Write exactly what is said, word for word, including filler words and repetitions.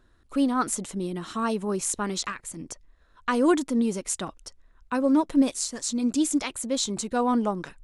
Queen answered for me in a high-voiced Spanish accent. I ordered the music stopped. I will not permit such an indecent exhibition to go on longer.